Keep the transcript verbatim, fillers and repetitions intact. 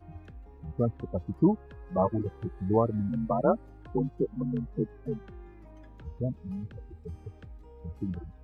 setelah itu baru lebih keluar mengembara untuk menuntut ilmu. Dan ini satu contoh penting